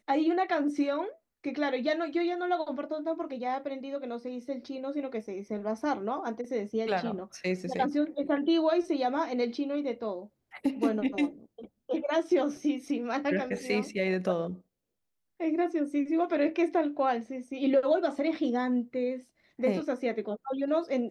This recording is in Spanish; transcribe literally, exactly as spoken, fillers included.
hay una canción que, claro, ya no, yo ya no la comparto tanto porque ya he aprendido que no se dice el chino, sino que se dice el bazar, ¿no? Antes se decía el Claro, chino. sí, sí, La sí. canción es antigua y se llama En el chino hay de todo. Bueno, no, es graciosísima la Pero es que sí, canción. sí hay de todo. Es graciosísima, pero es que es tal cual, sí, sí. Y luego hay bazares gigantes de Sí. estos asiáticos. Hay unos en,